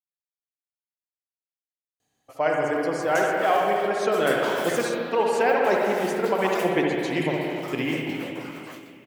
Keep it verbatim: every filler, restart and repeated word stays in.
faz nas redes sociais é algo impressionante. Vocês trouxeram uma equipe extremamente competitiva, tri,